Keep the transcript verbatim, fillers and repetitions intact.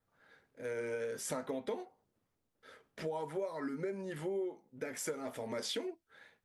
euh, cinquante ans pour avoir le même niveau d'accès à l'information